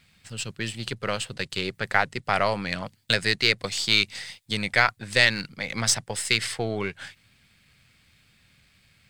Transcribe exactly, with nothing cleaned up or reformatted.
ο οποίος βγήκε πρόσφατα και είπε κάτι παρόμοιο, δηλαδή ότι η εποχή γενικά δεν μας αποθεί full